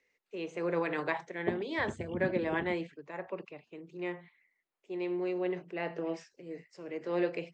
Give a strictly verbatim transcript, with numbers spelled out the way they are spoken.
Sí, seguro, bueno, gastronomía, seguro que la van a disfrutar porque Argentina tiene muy buenos platos, eh, sobre todo lo que es